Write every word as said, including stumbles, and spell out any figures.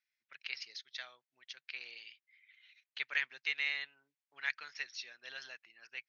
porque sí he escuchado mucho que, que por ejemplo tienen una concepción de los latinos de